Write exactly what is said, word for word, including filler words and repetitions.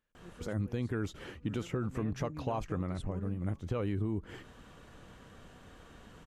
and thinkers. You just heard from Chuck Klosterman. I probably don't even have to tell you who